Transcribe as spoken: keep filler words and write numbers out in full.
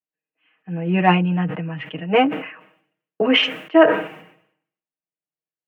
あの由来になってますけどね。押しちゃ